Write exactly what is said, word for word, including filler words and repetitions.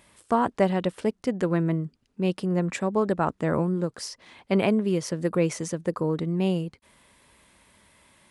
thought that had afflicted the women, making them troubled about their own looks and envious of the graces of the Golden Maid.